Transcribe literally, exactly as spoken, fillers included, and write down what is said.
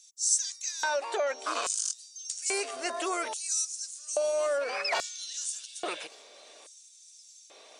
Suck out, turkey! Pick the turkey off the floor!